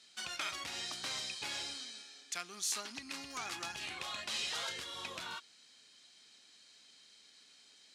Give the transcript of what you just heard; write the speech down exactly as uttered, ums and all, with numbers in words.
Ta ló ń sọ nínú ara? Ìwọ ni Olúwa.